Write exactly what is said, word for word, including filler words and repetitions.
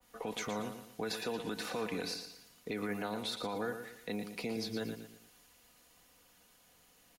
Coultron was filled with Photius, a renowned scholar and kinsman.